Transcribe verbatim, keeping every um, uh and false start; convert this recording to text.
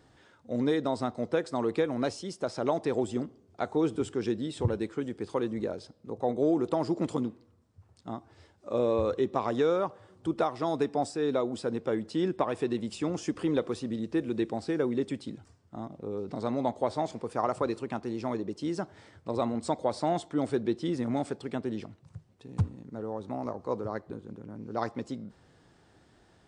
On est dans un contexte dans lequel on assiste à sa lente érosion à cause de ce que j'ai dit sur la décrue du pétrole et du gaz. Donc en gros, le temps joue contre nous. Hein. Euh, et par ailleurs, tout argent dépensé là où ça n'est pas utile, par effet d'éviction, supprime la possibilité de le dépenser là où il est utile. Hein. Euh, dans un monde en croissance, on peut faire à la fois des trucs intelligents et des bêtises. Dans un monde sans croissance, plus on fait de bêtises et moins on fait de trucs intelligents. C'est malheureusement là encore de l'arithmétique.